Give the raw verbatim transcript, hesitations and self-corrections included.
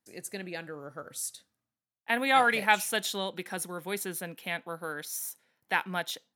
it's going to be under rehearsed. And we already have such little, because we're voices and can't rehearse that much